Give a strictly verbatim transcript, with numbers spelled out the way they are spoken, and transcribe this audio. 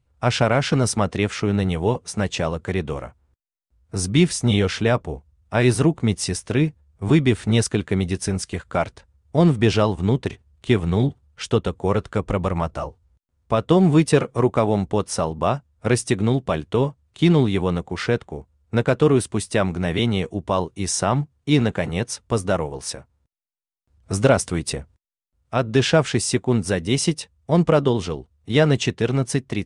ошарашенно смотревшую на него с начала коридора. Сбив с нее шляпу, а из рук медсестры выбив несколько медицинских карт, он вбежал внутрь, кивнул, что-то коротко пробормотал. Потом вытер рукавом пот со лба, расстегнул пальто, кинул его на кушетку, на которую спустя мгновение упал и сам, и, наконец, поздоровался. «Здравствуйте». Отдышавшись секунд за десять, он продолжил: «Я на четырнадцать тридцать